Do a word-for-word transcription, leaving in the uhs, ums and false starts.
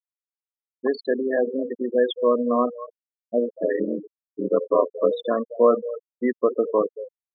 This study has been criticized for not adhering to the proper Stanford Protocol.